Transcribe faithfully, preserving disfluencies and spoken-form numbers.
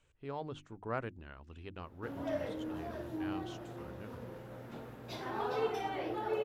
He almost regretted now that he had not written to Missus Neal and asked for a new one.